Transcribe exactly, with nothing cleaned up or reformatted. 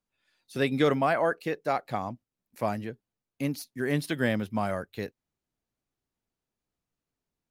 So they can go to my art kit dot com, find you. In, your Instagram is myartkit.